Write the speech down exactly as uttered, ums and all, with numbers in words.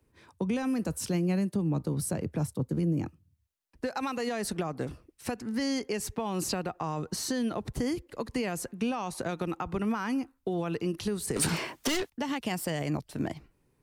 Och glöm inte att slänga din tomma dosa i plaståtervinningen. Du, Amanda, jag är så glad du. För att vi är sponsrade av Synoptik och deras glasögonabonnemang All Inclusive. Du, det här kan jag säga är något för mig.